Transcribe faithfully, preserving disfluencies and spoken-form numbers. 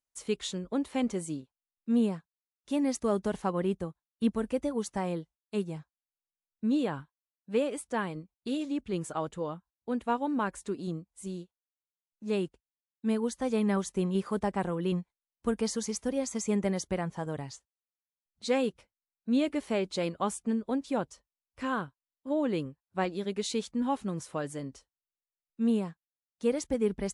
Fiction und Fantasy. Mia. ¿Quién es tu autor favorito, y por qué te gusta él, ella? Mia. Wer ist dein E-Lieblingsautor, und warum magst du ihn, sie? Jake. Me gusta Jane Austen y J K Rowling, porque sus historias se sienten esperanzadoras. Jake. Mir gefällt Jane Austen und J K Rowling, weil ihre Geschichten hoffnungsvoll sind. Mia. ¿Quieres pedir prestado?